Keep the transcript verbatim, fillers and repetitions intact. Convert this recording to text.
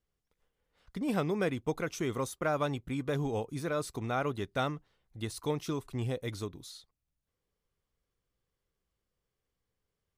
Kniha Númery pokračuje v rozprávaní príbehu o izraelskom národe tam, kde skončil v knihe Exodus.